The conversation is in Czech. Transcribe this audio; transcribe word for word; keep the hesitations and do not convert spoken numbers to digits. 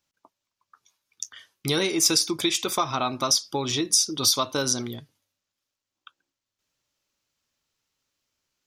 Měli i cestu Krištofa Haranta z Polžic do Svaté země.